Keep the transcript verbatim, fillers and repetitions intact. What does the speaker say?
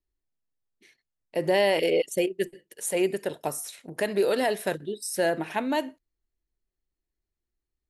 ده سيدة سيدة القصر، وكان بيقولها الفردوس محمد.